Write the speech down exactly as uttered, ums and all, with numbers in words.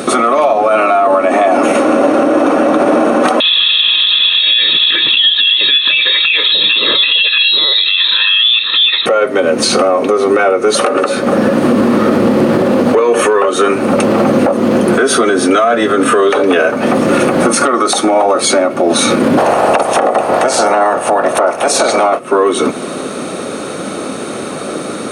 Wasn't at all in an hour and a half. Five minutes. Well, it doesn't matter. This one is well frozen. This one is not even frozen yet. Let's go to the smaller samples. This is an hour and forty-five. This is not frozen.